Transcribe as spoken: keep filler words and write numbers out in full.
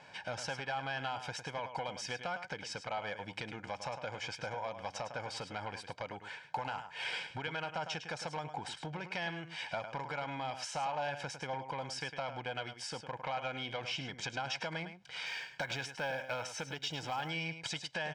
se vydáme na festival Kolem světa, který se právě o víkendu dvacátého šestého a dvacátého sedmého listopadu koná. Budeme natáčet Casablancu s publikem. Program v sále festivalu Kolem světa bude navíc prokládaný dalšími přednáškami, takže jste srdečně zváni, přijďte